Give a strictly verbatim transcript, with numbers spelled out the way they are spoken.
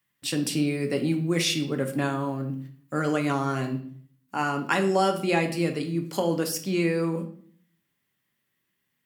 to you that you wish you would have known early on? Um, I love the idea that you pulled askew